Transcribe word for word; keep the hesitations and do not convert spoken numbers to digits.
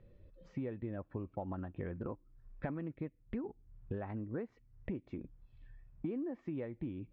C L ಟಿನ full ಫಾರ್ಮನ್ನು ಕೇಳಿದರು, communicative language teaching. ಇನ್ C L T